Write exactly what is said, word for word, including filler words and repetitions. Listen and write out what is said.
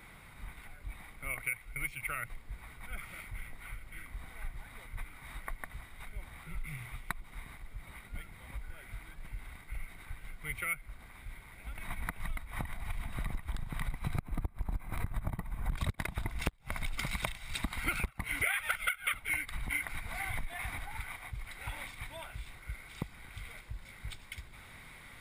Oh, okay. At least you're trying. We can try.